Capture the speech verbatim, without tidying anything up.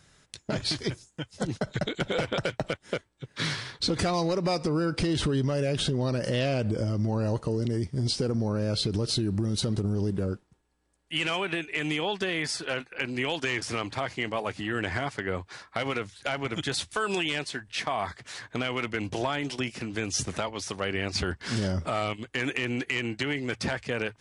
I see. So, Colin, what about the rare case where you might actually want to add uh, more alkalinity instead of more acid? Let's say you're brewing something really dark. You know, in, in the old days, uh, in the old days that I'm talking about, like a year and a half ago, I would have, I would have just firmly answered chalk, and I would have been blindly convinced that that was the right answer. Yeah. Um, in in in doing the tech edit